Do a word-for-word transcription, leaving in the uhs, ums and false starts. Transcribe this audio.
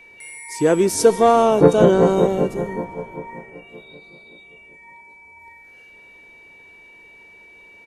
si avesse fatta nata,